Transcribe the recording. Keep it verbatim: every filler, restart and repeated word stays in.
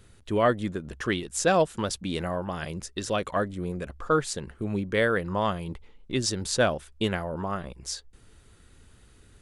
To argue that the tree itself must be in our minds is like arguing that a person whom we bear in mind is himself in our minds.